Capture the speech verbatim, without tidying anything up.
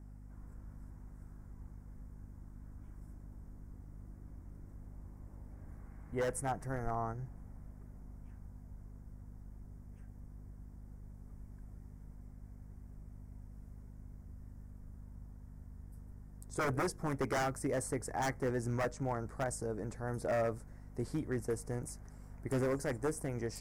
Yeah, it's not turning on. So at this point, the Galaxy S six Active is much more impressive in terms of the heat resistance, because it looks like this thing just